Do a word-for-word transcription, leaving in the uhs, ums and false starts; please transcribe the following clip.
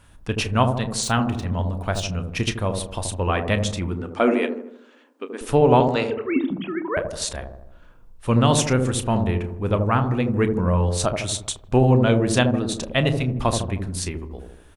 The chinovniks sounded him on the question of Chichikov's possible identity with Napoleon, but before long they read the step, for Nozdrev responded with a rambling rigmarole such as bore no resemblance to anything possibly conceivable.